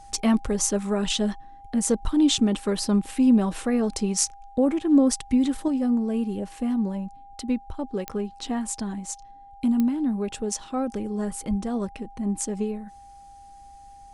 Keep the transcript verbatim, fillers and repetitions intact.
Empress of Russia, as a punishment for some female frailties, ordered a most beautiful young lady of family to be publicly chastised, in a manner which was hardly less indelicate than severe.